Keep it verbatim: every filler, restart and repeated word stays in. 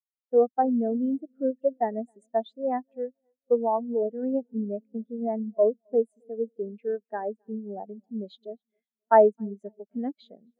Philip by no means approved of Venice, especially after the long loitering at Munich, thinking that in both places there was danger of Guy's being led into mischief by his musical connections.